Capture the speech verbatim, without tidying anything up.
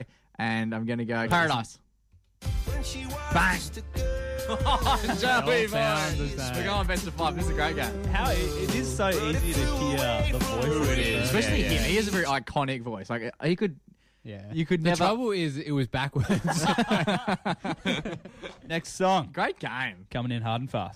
and I'm going to go... Paradise. Bang! Oh, Joey, boy. We're going best of five. This is a great game. How it, it is so easy to hear the voice. Who it is. Especially yeah, him. Yeah. He has a very iconic voice. Like, he could... Yeah. You could the never... trouble is it was backwards. Next song. Great game. Coming in hard and fast.